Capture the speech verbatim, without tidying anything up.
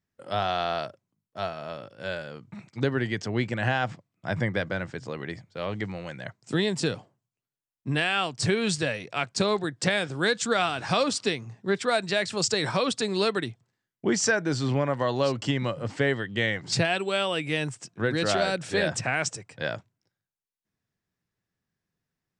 uh, uh, uh, Liberty gets a week and a half. I think that benefits Liberty, so I'll give them a win there. Three and two. Now Tuesday, October tenth, Rich Rod hosting Rich Rod and Jacksonville State hosting Liberty. We said this was one of our low key mo- favorite games. Chadwell against Rich, Rich Rod, Rod, fantastic. Yeah. yeah.